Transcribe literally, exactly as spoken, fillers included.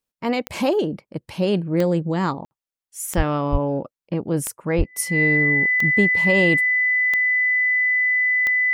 And it paid. It paid really well. So it was great to be paid